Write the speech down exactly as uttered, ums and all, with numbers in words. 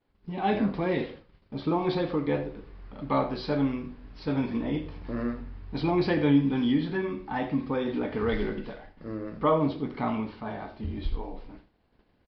Yeah, I can play it as long as I forget about the seven, seventh and eighth. Mm-hmm. As long as I don't don't use them, I can play it like a regular guitar. Mm-hmm. Problems would come if I have to use all of them.